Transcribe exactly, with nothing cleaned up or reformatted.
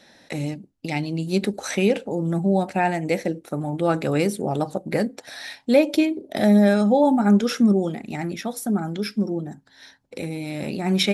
آه، يعني نيته خير، وان هو فعلا داخل في موضوع جواز وعلاقة بجد. لكن آه، هو ما عندوش مرونة، يعني شخص ما عندوش مرونة. آه، يعني